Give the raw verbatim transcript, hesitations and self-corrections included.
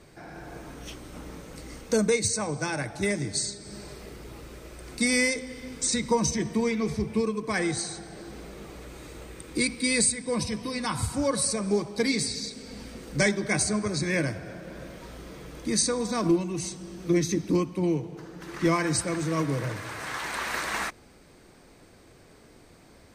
Também saudar aqueles que se constituem no futuro do país e que se constituem na força motriz da educação brasileira, que são os alunos do Instituto que ora estamos inaugurando.